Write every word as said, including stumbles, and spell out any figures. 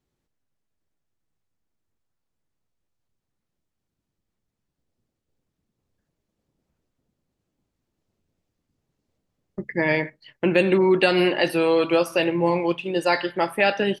Okay. Und wenn du dann, also du hast deine Morgenroutine, sag ich mal, fertig,